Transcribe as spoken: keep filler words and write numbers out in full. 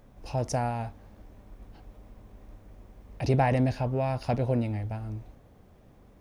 พอจะอธิบายได้ไหมครับว่าเขาเป็นคนยังไงบ้าง